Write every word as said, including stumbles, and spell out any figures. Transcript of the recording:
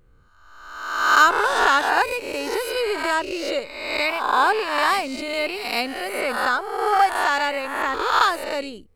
આપણો શાશ્વત એક તેજસ્વી વિદ્યાર્થી છે. તેણે all India engineering entrance exam ખૂબ જ સારા રેન્ક સાથે પાસ કરી.